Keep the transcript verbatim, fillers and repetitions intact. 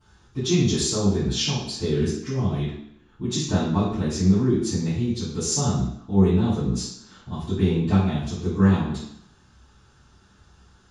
The ginger sold in the shops here is dried, which is done by placing the roots in the heat of the sun or in ovens after being dug out of the ground.